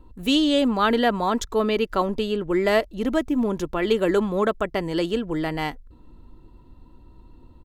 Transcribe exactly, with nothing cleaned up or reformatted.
V A மாநில Montgomery கவுண்டியில் உள்ள இருபத்தி மூன்று பள்ளிகளும் மூடப்பட்ட நிலையில் உள்ளன.